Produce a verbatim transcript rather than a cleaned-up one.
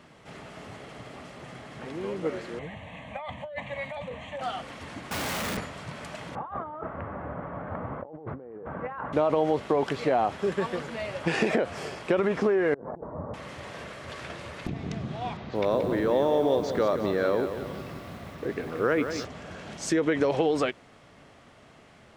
Anybody's doing? Not breaking another shot. Almost made it. Yeah. Not almost broke a shaft. Almost made it. Gotta be clear. Well, we almost got me out. Freaking right. See how big the holes are.